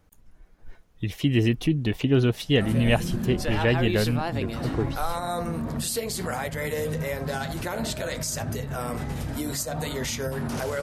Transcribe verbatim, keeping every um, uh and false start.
Il fit des études de philosophie à l'université Jagellon de Cracovie. Um, just staying super hydrated, and uh, you kind of just gotta accept it. Um, you accept that you're sure. I wear